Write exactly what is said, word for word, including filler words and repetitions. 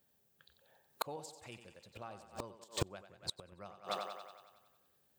Coarse paper that applies volt to weapons when rubbed.